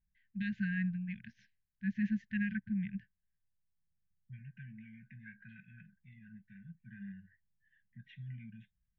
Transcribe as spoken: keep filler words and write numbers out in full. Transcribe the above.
basada en los libros. Entonces esa sí te la recomiendo. Bueno, también la voy a tener acá ah, eh, anotada para próximos libros